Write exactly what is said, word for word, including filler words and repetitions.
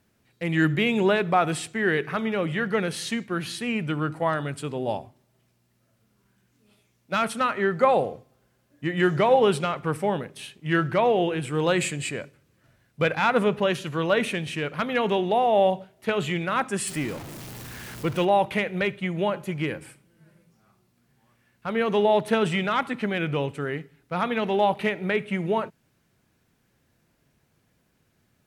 and you're being led by the Spirit, how many know you're going to supersede the requirements of the law? Now, it's not your goal. Your goal is not performance. Your goal is relationship. But out of a place of relationship, how many know the law tells you not to steal, but the law can't make you want to give? How many know the law tells you not to commit adultery, but how many know the law can't make you want?